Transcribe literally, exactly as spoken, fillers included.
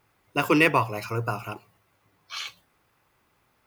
แล้วคุณได้บอกอะไรเขาหรือเปล่าครับ